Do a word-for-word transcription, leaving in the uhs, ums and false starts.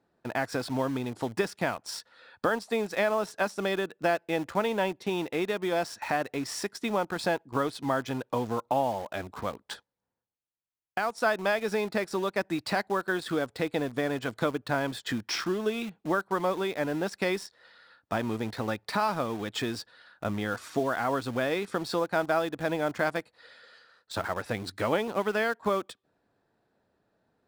and access more meaningful discounts. Bernstein's analysts estimated that in twenty nineteen, A W S had a sixty-one percent gross margin overall, end quote. Outside Magazine takes a look at the tech workers who have taken advantage of COVID times to truly work remotely, and in this case, by moving to Lake Tahoe, which is a mere four hours away from Silicon Valley, depending on traffic. So how are things going over there? Quote,